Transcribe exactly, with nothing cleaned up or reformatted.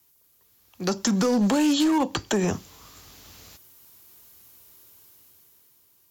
Да ты долбоеб ты!